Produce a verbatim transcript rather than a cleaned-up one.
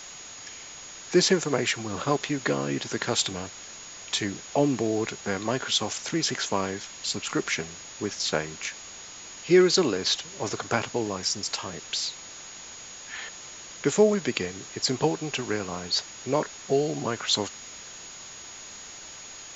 This information will help you guide the customer to onboard their Microsoft three sixty-five subscription with Sage. Here is a list of the compatible license types. Before we begin, it's important to realize not all Microsoft